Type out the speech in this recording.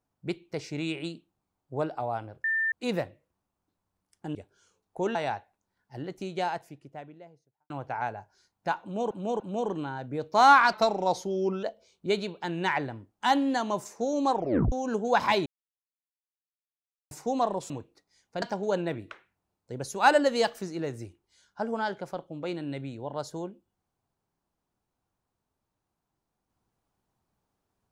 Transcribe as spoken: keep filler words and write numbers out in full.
بالتشريع والأوامر. إذن كل الآيات التي جاءت في كتاب الله سبحانه وتعالى تأمر مرنا بطاعة الرسول، يجب أن نعلم أن مفهوم الرسول هو حي، مفهوم الرسول مت، فأنت هو النبي. طيب السؤال الذي يقفز إلى الذهن، هل هنالك فرق بين النبي والرسول؟